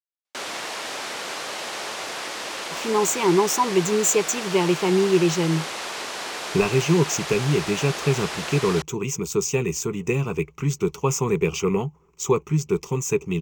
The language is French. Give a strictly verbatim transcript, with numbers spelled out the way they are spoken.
Financer un ensemble d'initiatives vers les familles et les jeunes. La région Occitanie est déjà très impliquée dans le tourisme social et solidaire avec plus de trois cents hébergements, soit plus de trente-sept mille.